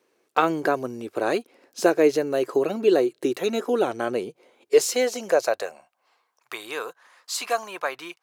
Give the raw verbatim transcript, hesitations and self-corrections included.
आं गामोननिफ्राय जागायजेननाय खौरां बिलाइ दैथायनायखौ लानानै एसे जिंगा जादों। बेयो सिगांनि बायदि